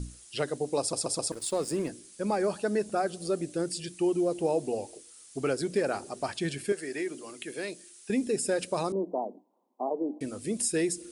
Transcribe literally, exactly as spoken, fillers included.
já que a população sozinha é maior que a metade dos habitantes de todo o atual bloco. O Brasil terá, a partir de fevereiro do ano que vem, trinta e sete parlamentares, a Argentina vinte e seis,